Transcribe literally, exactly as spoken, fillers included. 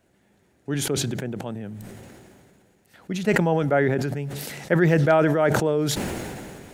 We're just supposed to depend upon him. Would you take a moment and bow your heads with me? Every head bowed, every eye closed.